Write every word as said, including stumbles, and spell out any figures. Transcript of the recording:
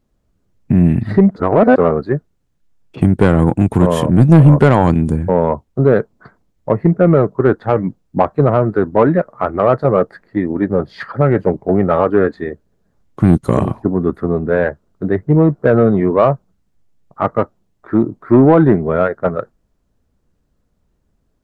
음, 뭐라고 해야 되나, 그러지? 힘 빼라고? 응, 그렇지. 어, 맨날 힘 어, 빼라고 하는데. 어. 근데, 어, 힘 빼면, 그래, 잘 맞기는 하는데, 멀리 안 나가잖아. 특히 우리는 시원하게 좀 공이 나가줘야지. 그런 그러니까, 기분도 드는데, 근데 힘을 빼는 이유가, 아까 그, 그 원리인 거야. 그러니까